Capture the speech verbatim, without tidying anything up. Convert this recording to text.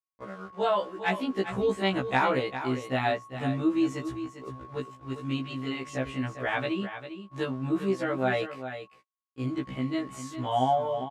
whatever. Well, I think the cool thing about it is that the movies, it's with with maybe the exception of Gravity, the movies are like independent, small